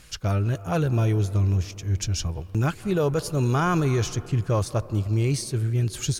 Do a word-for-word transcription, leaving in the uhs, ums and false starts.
szkalne, ale mają zdolność czynszową. Na chwilę obecną mamy jeszcze kilka ostatnich miejsc, więc wszystkie